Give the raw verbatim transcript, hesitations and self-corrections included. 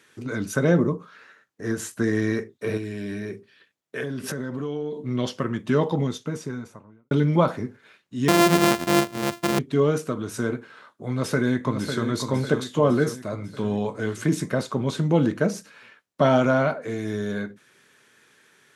el cerebro. Este, eh, el cerebro nos permitió como especie desarrollar el lenguaje y nos permitió establecer una serie de condiciones contextuales, tanto eh, físicas como simbólicas, para eh,